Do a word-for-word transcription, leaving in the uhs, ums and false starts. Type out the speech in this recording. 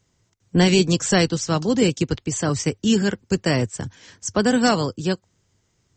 Наведнік сайту Свабоды, які падпісаўся Ігар, пытаецца: «Спадар Гавал, як